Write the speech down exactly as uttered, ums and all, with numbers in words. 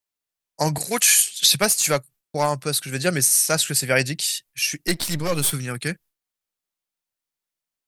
En gros, tu je sais pas si tu vas croire un peu à ce que je vais dire, mais sache que c'est véridique. Je suis équilibreur de souvenirs, OK?